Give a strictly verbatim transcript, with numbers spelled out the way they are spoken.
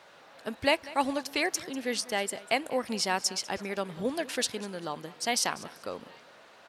Een plek waar honderdveertig universiteiten en organisaties uit meer dan honderd verschillende landen zijn samengekomen.